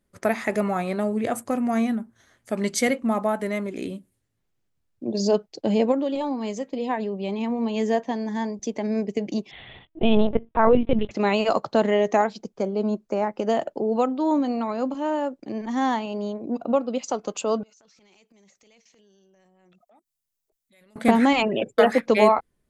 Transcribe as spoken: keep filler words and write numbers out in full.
اقترح حاجة معينة وليه افكار معينة، فبنتشارك مع بعض نعمل ايه. بالظبط، هي برضو ليها مميزات وليها عيوب. يعني هي مميزاتها انها انت تمام بتبقي يعني بتحاولي تبقي اجتماعية اكتر، تعرفي تتكلمي بتاع كده. وبرضو من عيوبها انها يعني برضو بيحصل تاتشات، بيحصل خناقات من اختلاف ال- يعني ممكن حد فاهمة؟ يعني يختار اختلاف حاجات. الطباع.